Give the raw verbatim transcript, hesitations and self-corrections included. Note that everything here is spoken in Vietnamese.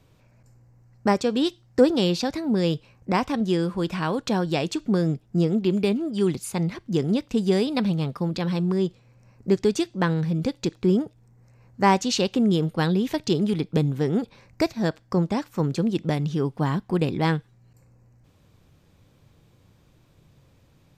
Bà cho biết tối ngày sáu tháng mười đã tham dự hội thảo trao giải chúc mừng những điểm đến du lịch xanh hấp dẫn nhất thế giới năm hai không hai không, được tổ chức bằng hình thức trực tuyến, và chia sẻ kinh nghiệm quản lý phát triển du lịch bền vững, kết hợp công tác phòng chống dịch bệnh hiệu quả của Đài Loan.